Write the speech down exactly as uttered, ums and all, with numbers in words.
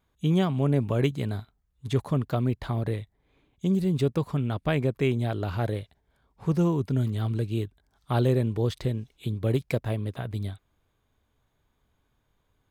ᱤᱧᱟᱹᱜ ᱢᱚᱱᱮ ᱵᱟᱹᱲᱤᱡ ᱮᱱᱟ ᱡᱚᱠᱷᱚᱱ ᱠᱟᱹᱢᱤ ᱴᱷᱟᱶᱨᱮ ᱤᱧᱨᱮᱱ ᱡᱚᱛᱚᱠᱷᱚᱱ ᱱᱟᱯᱟᱭ ᱜᱟᱛᱮ ᱤᱧᱟᱹᱜ ᱞᱟᱦᱟᱨᱮ ᱦᱩᱫᱟᱹ ᱩᱛᱱᱟᱹᱣ ᱧᱟᱢ ᱞᱟᱹᱜᱤᱫ ᱟᱞᱮᱨᱮᱱ ᱵᱚᱥ ᱴᱷᱮᱱ ᱤᱧ ᱵᱟᱹᱲᱤᱡ ᱠᱟᱛᱷᱟᱭ ᱢᱮᱛᱟᱫᱤᱧᱟ ᱾